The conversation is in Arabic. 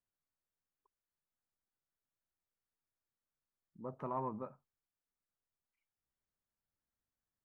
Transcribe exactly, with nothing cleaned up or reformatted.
بطل عبط بقى.